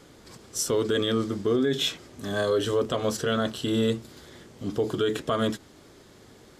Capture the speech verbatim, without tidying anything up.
Sou o Danilo do Bullet. É, hoje eu vou estar mostrando aqui um pouco do equipamento